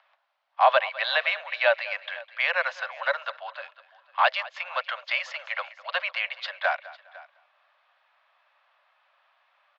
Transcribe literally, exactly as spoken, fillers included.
அவரை வெல்லவே முடியாது என்று பேரரசர் உணர்ந்த போது அஜித் சிங் மற்றும் ஜெய்சிங்கிடம் உதவி தேடிச் சென்றார்.